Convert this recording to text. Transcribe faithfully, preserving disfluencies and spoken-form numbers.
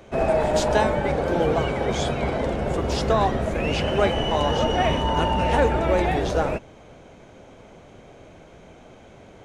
Astounding goal that was, from start to finish, great pass, and how great is that?